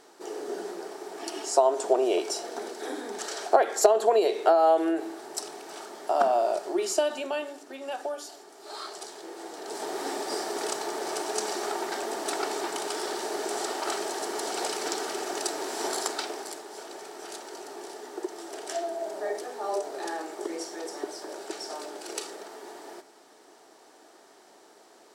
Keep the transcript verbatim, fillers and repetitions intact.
Psalm twenty-eight. All right, Psalm twenty-eight. Um, uh, Risa, do you mind reading that for us? Pray for help and grace for his answer. Psalm